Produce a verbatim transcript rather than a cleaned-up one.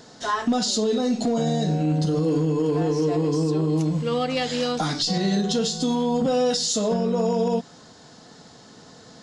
mas hoy la encuentro. Gloria a Dios. Ayer yo estuve solo.